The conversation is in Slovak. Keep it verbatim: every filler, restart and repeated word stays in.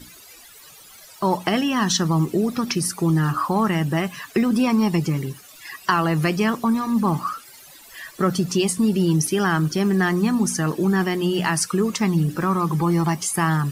O Eliášovom útočisku na Chorebe ľudia nevedeli, ale vedel o ňom Boh. Proti tiesnivým silám temna nemusel unavený a skľúčený prorok bojovať sám.